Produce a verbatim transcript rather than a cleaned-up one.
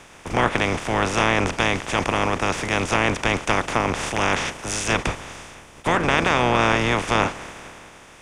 marketing for Zions Bank jumping on with us again, zions bank dot com slash zip. Gordon, I know uh, you've uh,